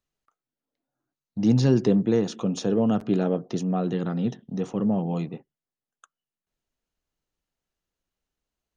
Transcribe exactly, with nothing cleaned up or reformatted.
Dins el temple es conserva una pila baptismal de granit de forma ovoide.